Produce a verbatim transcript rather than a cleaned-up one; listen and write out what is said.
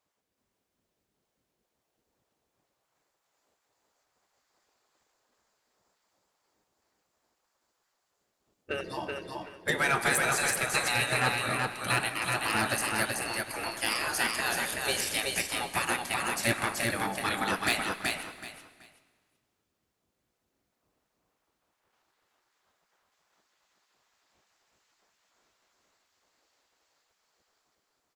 Y bueno, pues no sé, es que tenía una plan en la mano, yo les decía como que, o sea, que la suficiente como para que no sepa, pero valgo la pena, pena.